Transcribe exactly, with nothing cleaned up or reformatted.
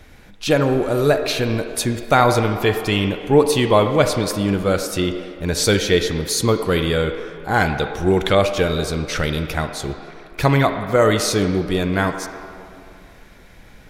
General Election two thousand fifteen, brought to you by Westminster University in association with Smoke Radio and the Broadcast Journalism Training Council. Coming up very soon will be announced